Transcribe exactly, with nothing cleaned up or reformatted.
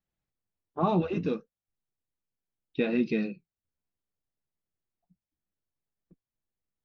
हाँ वही तो। क्या है क्या है।